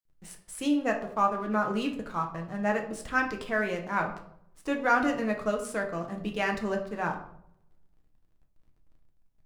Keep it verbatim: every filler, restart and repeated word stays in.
seeing that the father would not leave the coffin and that it was time to carry it out, stood round it in a close circle and began to lift it up.